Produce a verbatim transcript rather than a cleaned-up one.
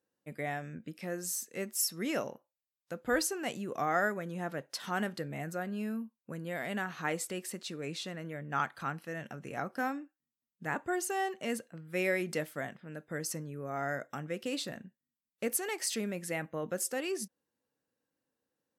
Enneagram because it's real. The person that you are when you have a ton of demands on you, when you're in a high-stakes situation and you're not confident of the outcome, that person is very different from the person you are on vacation. It's an extreme example, but studies